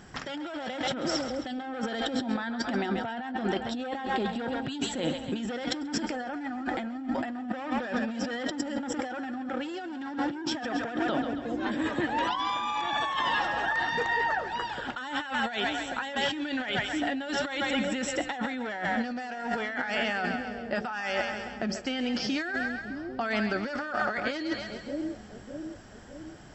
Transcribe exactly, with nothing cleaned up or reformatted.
Tengo derechos, tengo los derechos humanos que me amparan donde quiera que yo pise. Mis derechos no se quedaron en un, en un, en un border, mis derechos no se quedaron en un río ni en un pinche aeropuerto. I have rights, I have human rights, and those rights exist everywhere, no matter where I am. If I am standing here, or in the river, or in